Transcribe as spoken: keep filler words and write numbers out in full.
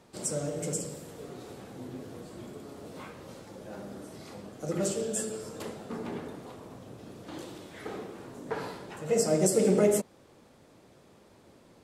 It's uh, interesting. Other questions? Okay, so I guess we can break.